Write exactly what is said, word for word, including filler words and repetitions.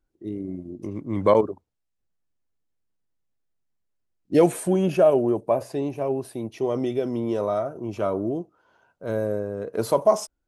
em, em, em Bauru. Eu fui em Jaú, eu passei em Jaú, sim. Tinha uma amiga minha lá em Jaú. É, eu só passei.